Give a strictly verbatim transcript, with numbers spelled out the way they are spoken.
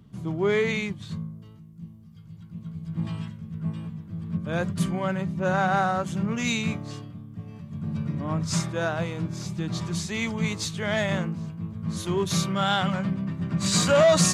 The waves at twenty thousand leagues on stallions stitched to seaweed strands, so smiling, so